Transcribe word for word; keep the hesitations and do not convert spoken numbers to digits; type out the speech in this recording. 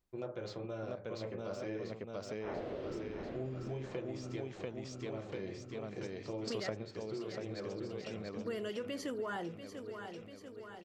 una persona, una persona con la que pasé, con la que pasé, pasé muy, muy feliz, tiempo, muy feliz tiempo, feliz tiempo, todos esos años, todos esos años que estuve. Bueno, yo pienso igual, pienso igual, pienso igual.